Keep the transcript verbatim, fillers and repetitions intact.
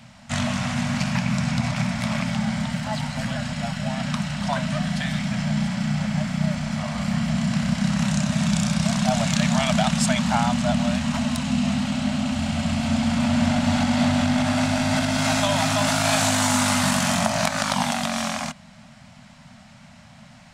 That way they run about the same times that way.